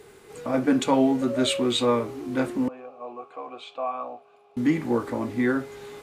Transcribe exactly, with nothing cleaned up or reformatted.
I've been told that this was uh, definitely a Lakota style beadwork on here.